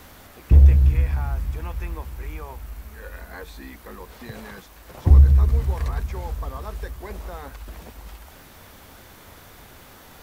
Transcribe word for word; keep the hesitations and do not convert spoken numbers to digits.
¿De qué te quejas? Yo no tengo frío. Eh, sí que lo tienes. Solo que estás muy borracho para darte cuenta.